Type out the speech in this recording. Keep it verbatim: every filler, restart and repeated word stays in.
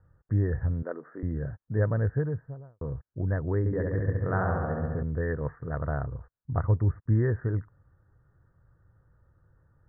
pies Andalucía, de amaneceres salados, una huella que se clava en senderos labrados. Bajo tus pies el